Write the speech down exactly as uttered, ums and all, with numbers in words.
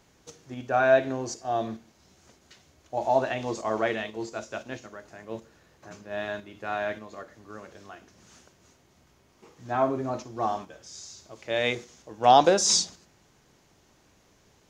the diagonals, um, well, all the angles are right angles. That's the definition of rectangle. And then the diagonals are congruent in length. Now we're moving on to rhombus. Okay, a rhombus